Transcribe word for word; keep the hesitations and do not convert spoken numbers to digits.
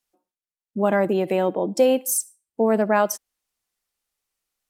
what are the available dates for the routes